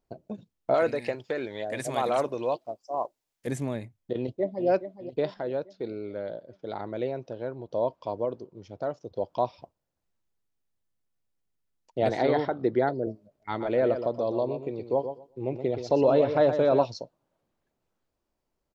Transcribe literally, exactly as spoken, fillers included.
اه ده كان فيلم كان يعني، اسمه انما ايه؟ كان على ارض اسمه الواقع صعب. كان اسمه ايه؟ لان في حاجات في حاجات في ال- في العمليه انت غير متوقع برضو، مش هتعرف تتوقعها. يعني بس اي هو حد بيعمل عمليه لا قدر الله ممكن يتوقع، ممكن يحصل له اي حاجه في اي لحظه.